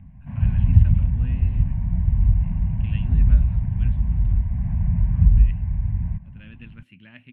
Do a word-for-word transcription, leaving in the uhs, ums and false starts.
a la Lisa para poder eh, que le ayude para recuperar su fortuna. Entonces, a través del reciclaje